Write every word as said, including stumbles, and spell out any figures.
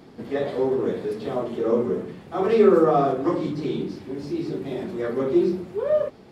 Get over it. This challenge, get over it. How many are uh, rookie teams? Let me see some hands. We have rookies?